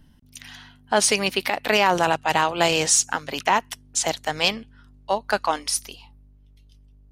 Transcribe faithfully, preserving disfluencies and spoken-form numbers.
El significat real de la paraula és "en veritat", "certament" o "que consti".